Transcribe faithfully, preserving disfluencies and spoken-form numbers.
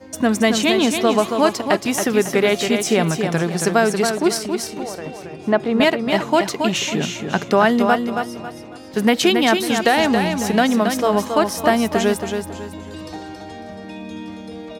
В местном значении слово «hot» описывает горячие темы, которые вызывают дискуссии. Например, «a hot issue» — актуальный вопрос. В значении «обсуждаемый» синонимом слова «hot» станет уже